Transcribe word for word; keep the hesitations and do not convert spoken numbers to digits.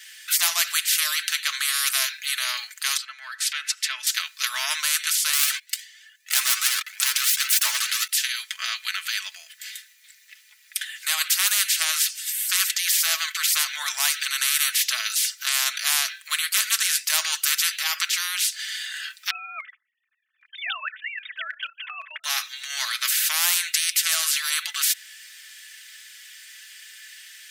It's not like we cherry pick a mirror that, you know, goes in a more expensive telescope. They're all made the same, and then they're, they're just installed into the tube uh, when available. Now, a ten inch has fifty-seven percent more light than an eight inch does. And uh, when you're getting to these double-digit apertures, uh, a lot more. The fine details you're able to see.